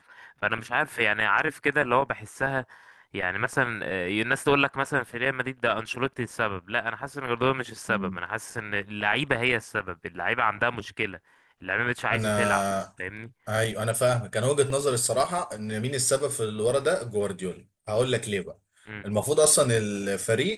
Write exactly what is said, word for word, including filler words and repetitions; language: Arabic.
فانا مش عارف يعني، عارف كده اللي هو بحسها. يعني مثلا آه، الناس تقول لك مثلا في ريال مدريد ده انشيلوتي السبب. لا، انا حاسس ان جوارديولا مش السبب. مم. انا حاسس ان اللعيبه هي السبب. اللعيبه عندها مشكله. اللعيبه مش عايزه تلعب. انا فاهمني؟ ايوه انا فاهم. كان وجهة نظري الصراحه ان مين السبب في اللي ورا ده؟ جوارديولا. هقول لك ليه بقى. امم. المفروض اصلا الفريق